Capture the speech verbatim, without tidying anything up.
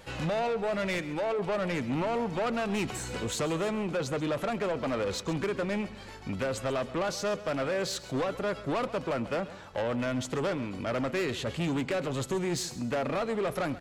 Molt bona nit, molt bona nit, molt bona nit. Us saludem des de Vilafranca del Penedès, concretament des de la plaça Penedès quatre, quarta planta, on ens trobem ara mateix, aquí ubicats als estudis de Ràdio Vilafranca.